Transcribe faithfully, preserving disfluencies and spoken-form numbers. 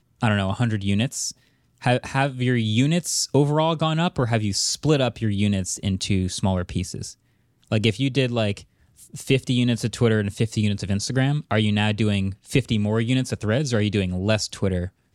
I don't know, one hundred units. Have, have your units overall gone up, or have you split up your units into smaller pieces? Like if you did like fifty units of Twitter and fifty units of Instagram, are you now doing fifty more units of Threads, or are you doing less Twitter